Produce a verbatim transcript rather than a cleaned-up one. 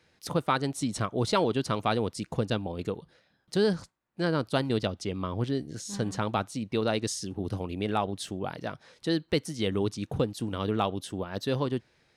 会发现自己常，我像我就常发现我自己困在某一个，就是那种钻牛角尖嘛，或是很常把自己丢到一个死胡同里面绕不出来，这样就是被自己的逻辑困住，然后就绕不出来，最后就